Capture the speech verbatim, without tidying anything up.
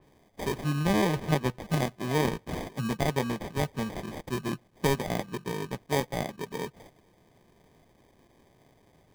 But he knows how the cat works, and the Bible makes references to the third adverbary, the fourth adverbary.